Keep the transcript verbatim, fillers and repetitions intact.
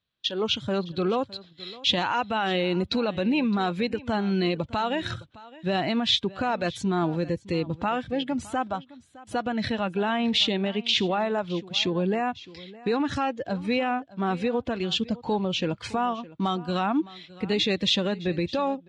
שלוש אחיות גדולות, שהאבא נטול הבנים מעביד אותן בפרך, והאם השתוקה בעצמה עובדת בפרך, ויש גם סבא, סבא נכה רגליים שמרי קשורה אליו והוא קשור אליה, ויום אחד אביה מעביר אותה לרשות הכומר של הכפר, מר גרם, כדי שתשרת בביתו,